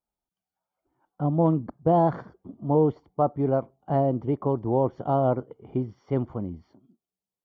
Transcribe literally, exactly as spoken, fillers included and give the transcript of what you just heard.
Among Bach's most popular and recorded works are his symphonies.